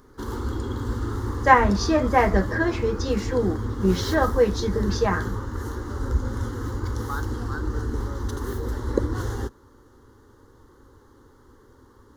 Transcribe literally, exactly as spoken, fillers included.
在现在的科学技术与社会制度下，